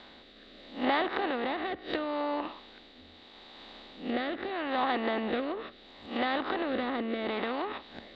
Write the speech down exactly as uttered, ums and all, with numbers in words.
naಲ್ಕು ನೂರ ಹತ್ತು, ನಾಲ್ಕು ನೂರ ಹನ್ನೊಂದು, ನಾಲ್ಕು ನೂರ ಹನ್ನೆರಡು,